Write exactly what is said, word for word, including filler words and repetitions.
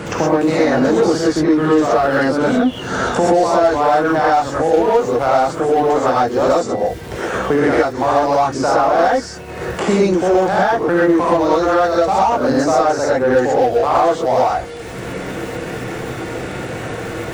twenty cannons, the sixty cruise side transmission, full-size rider and passenger folders. The passenger folders are adjustable. We've got the monolocks and saddlebags, King full pack, premium front loader direct up top, and inside a secondary full power supply.